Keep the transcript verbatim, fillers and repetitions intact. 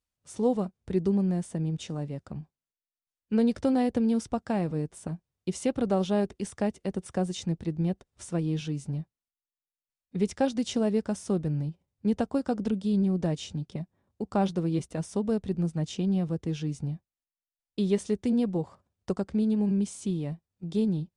Слово, придуманное самим человеком. Но никто на этом не успокаивается, и все продолжают искать этот сказочный предмет в своей жизни. Ведь каждый человек особенный, не такой, как другие неудачники, у каждого есть особое предназначение в этой жизни. И если ты не Бог, то как минимум мессия, гений,